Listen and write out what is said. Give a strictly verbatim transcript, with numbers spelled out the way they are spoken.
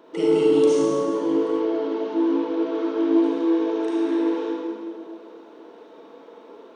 de ti mismo.